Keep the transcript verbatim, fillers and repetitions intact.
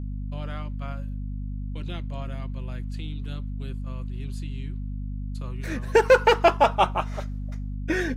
bought out by, well, not bought out, but like teamed up with uh, the M C U. So, you know.